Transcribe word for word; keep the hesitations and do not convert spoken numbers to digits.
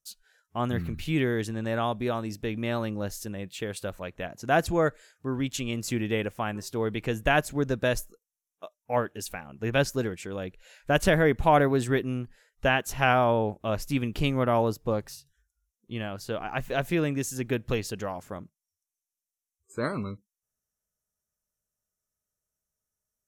on their mm. computers, and then they'd all be on these big mailing lists and they'd share stuff like that. So that's where we're reaching into today to find the story, because that's where the best art is found, the best literature. Like, that's how Harry Potter was written. That's how uh, Stephen King wrote all his books. You know, so I, I feel like this is a good place to draw from. Certainly.